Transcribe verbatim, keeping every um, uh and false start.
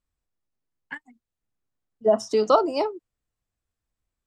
Já assistiu todinha?